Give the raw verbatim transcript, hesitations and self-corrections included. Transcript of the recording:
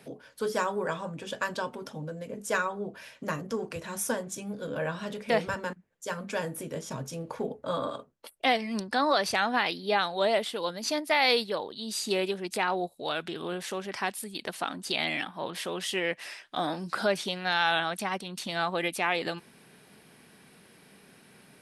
做家务，然后我们就是按照不同的那个家务难度给他算金额，然后他就可以慢慢这样赚自己的小金库。嗯，哎，你跟我想法一样，我也是。我们现在有一些就是家务活儿，比如收拾他自己的房间，然后收拾嗯客厅啊，然后家庭厅啊，或者家里的